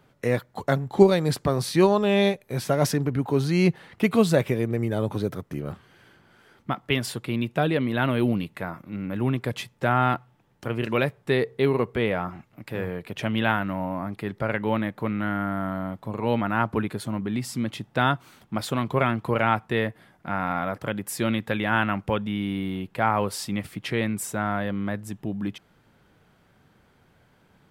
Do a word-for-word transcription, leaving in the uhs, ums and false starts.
è ancora in espansione e sarà sempre più così? Che cos'è che rende Milano così attrattiva? Ma penso che in Italia Milano è unica, è l'unica città tra virgolette europea che, che c'è a Milano. Anche il paragone con, uh, con Roma, Napoli, che sono bellissime città, ma sono ancora ancorate alla tradizione italiana, un po' di caos, inefficienza e mezzi pubblici.